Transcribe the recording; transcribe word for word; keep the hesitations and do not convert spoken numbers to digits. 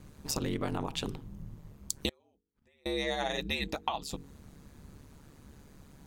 Saliba i den här matchen. Jo, det är, det är inte alls så